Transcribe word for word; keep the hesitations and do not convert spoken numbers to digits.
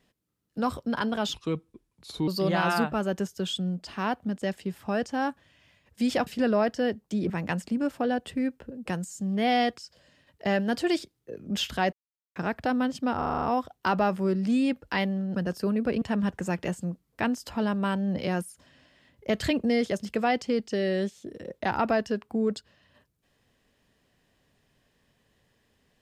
Noch ein anderer Schritt zu so einer ja. super sadistischen Tat mit sehr viel Folter. Wie ich auch viele Leute, die war ein ganz liebevoller Typ, ganz nett, ähm, natürlich ein Streitcharakter manchmal auch, aber wohl lieb. Eine Dokumentation über ihn hat gesagt, er ist ein ganz toller Mann, er ist, er trinkt nicht, er ist nicht gewalttätig, er arbeitet gut.